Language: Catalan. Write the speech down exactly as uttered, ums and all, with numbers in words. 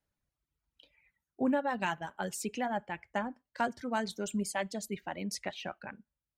Una vegada el cicle detectat, cal trobar els dos missatges diferents que xoquen.